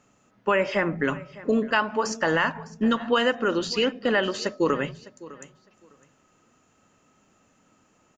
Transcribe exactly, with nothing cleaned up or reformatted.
Por ejemplo, un campo escalar no puede producir que la luz se curve.